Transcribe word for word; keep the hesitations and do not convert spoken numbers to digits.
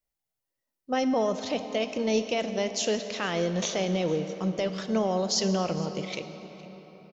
Mae modd rhedeg neu gerdded trwy'r cae yn y lle newydd, ond dewch nôl os yw'n ormod i chi.